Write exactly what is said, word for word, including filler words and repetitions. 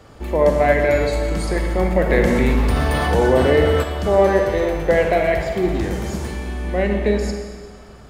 for riders to sit comfortably over it for a better experience. Mantis